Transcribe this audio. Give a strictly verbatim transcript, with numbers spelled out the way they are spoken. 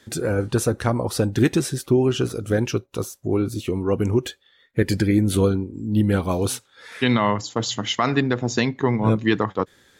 Und, äh, deshalb kam auch sein drittes historisches Adventure, das wohl sich um Robin Hood hätte drehen sollen, nie mehr raus. Genau, es verschwand in der Versenkung und ja. wird auch dort